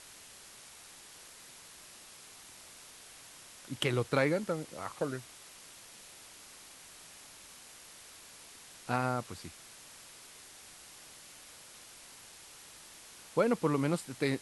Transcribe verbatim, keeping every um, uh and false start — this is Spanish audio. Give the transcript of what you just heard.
Y que lo traigan también. Ah, joder. Ah, pues sí. Bueno, por lo menos te, te-